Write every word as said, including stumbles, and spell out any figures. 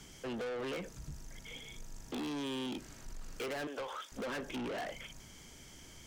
el doble, y eran dos, dos actividades.